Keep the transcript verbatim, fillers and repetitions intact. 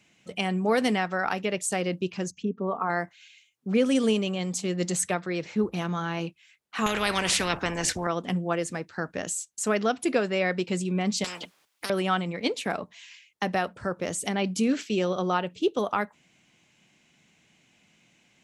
And more than ever, I get excited because people are really leaning into the discovery of who am I? How do I want to show up in this world? And what is my purpose? So I'd love to go there because you mentioned early on in your intro about purpose. And I do feel a lot of people are